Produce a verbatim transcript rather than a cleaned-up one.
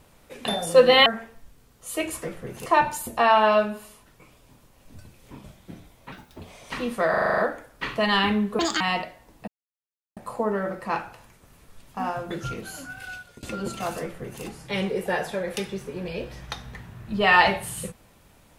So then six cups of kefir. Then I'm going to add a quarter of a cup of fruit juice. So the strawberry fruit juice. And is that strawberry fruit juice that you made? Yeah, it's